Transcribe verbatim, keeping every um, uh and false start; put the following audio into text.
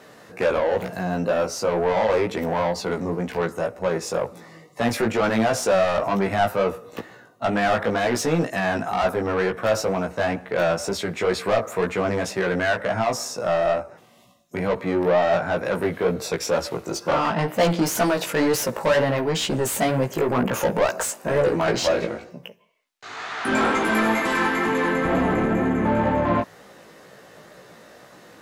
get old, and uh, so we're all aging, we're all sort of moving towards that place. So thanks for joining us. Uh, on behalf of America Magazine and Ave Maria Press, I want to thank uh, Sister Joyce Rupp for joining us here at America House. Uh, we hope you uh, have every good success with this book. Oh, and thank you so much for your support, and I wish you the same with your wonderful books. I really My pleasure. It. Okay.